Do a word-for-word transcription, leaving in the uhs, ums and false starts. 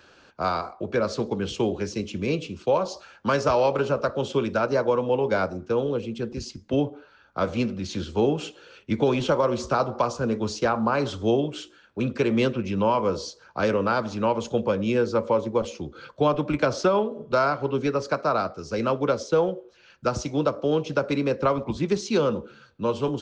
A operação começou recentemente em Foz, mas a obra já está consolidada e agora homologada. Então, a gente antecipou a vinda desses voos e, com isso, agora o Estado passa a negociar mais voos, o incremento de novas aeronaves e novas companhias a Foz do Iguaçu. Com a duplicação da rodovia das Cataratas, a inauguração da segunda ponte da perimetral, inclusive esse ano, nós vamos